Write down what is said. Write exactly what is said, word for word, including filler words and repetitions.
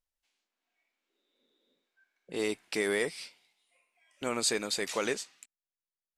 Eh, Quebec. No, no sé, no sé cuál es.